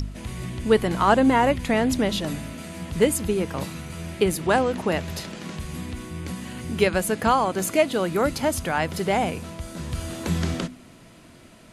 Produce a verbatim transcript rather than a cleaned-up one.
With an automatic transmission, this vehicle is well equipped. Give us a call to schedule your test drive today.